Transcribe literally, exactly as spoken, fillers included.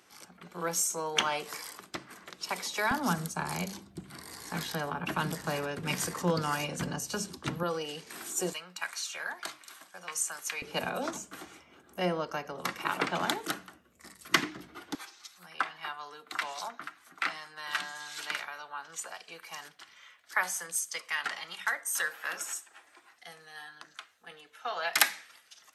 bristle-like texture on one side. It's actually a lot of fun to play with, makes a cool noise, and it's just really soothing texture for those sensory kiddos. They look like a little caterpillar. They even have a loophole, and then they are the ones that you can press and stick onto any hard surface, and then when you pull it,